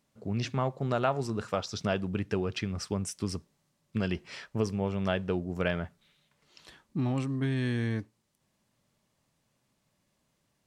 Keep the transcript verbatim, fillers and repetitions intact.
клониш малко наляво, за да хващаш най-добрите лъчи на слънцето за, нали, възможно най-дълго време. Може би